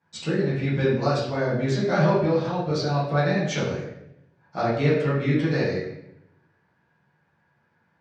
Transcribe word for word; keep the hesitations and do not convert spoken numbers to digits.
Street, if you've been blessed by our music, I hope you'll help us out financially. A gift from you today